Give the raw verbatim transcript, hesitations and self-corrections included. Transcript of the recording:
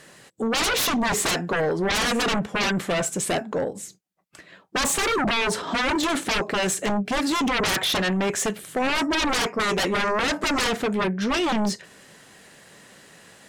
Why should we set goals? Why is it important for us to set goals? Well, setting goals hones your focus and gives you direction and makes it far more likely that you'll live the life of your dreams